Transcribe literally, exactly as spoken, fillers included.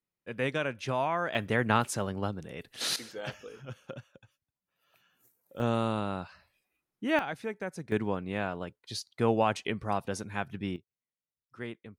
They got a jar, and they're not selling lemonade. Exactly. uh, yeah, I feel like that's a good one. Yeah, like just go watch improv. Doesn't have to be great imp-